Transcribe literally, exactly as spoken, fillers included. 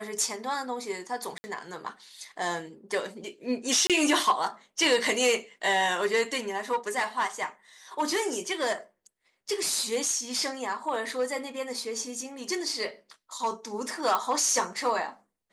是前端的东西它总是难的嘛，嗯，就你你你适应就好了，这个肯定呃，我觉得对你来说不在话下。我觉得你这个这个学习生涯或者说在那边的学习经历真的是好独特，好享受呀。